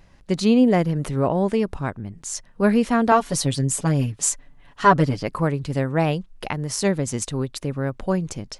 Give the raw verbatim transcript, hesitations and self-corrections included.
The genie led him through all the apartments, where he found officers and slaves, habited according to their rank and the services to which they were appointed.